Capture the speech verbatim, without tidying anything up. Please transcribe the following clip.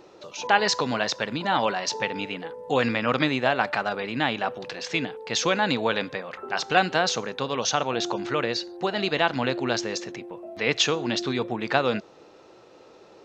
tales como la espermina o la espermidina, o en menor medida la cadaverina y la putrescina, que suenan y huelen peor. Las plantas, sobre todo los árboles con flores, pueden liberar moléculas de este tipo. De hecho, un estudio publicado en